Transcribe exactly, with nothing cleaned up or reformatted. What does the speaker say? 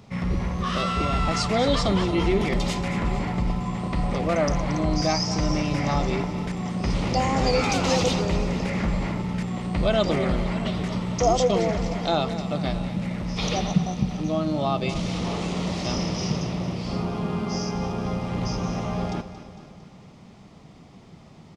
yeah, I swear there's something to do here. But whatever, I'm going back to the main lobby. Nah, I'm going to the other room. What other room? The other room. Oh, okay. Yeah, that one. I'm going in the lobby. So.